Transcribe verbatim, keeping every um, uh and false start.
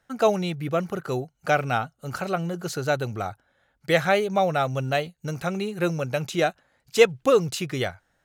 गावनि बिबानफोरखौ गारना ओंखारलांनो गोसो जादोंब्ला बेहाय मावना मोन्नाय नोंथांनि रोंमोन्दांथिया जेबो ओंथि गैया।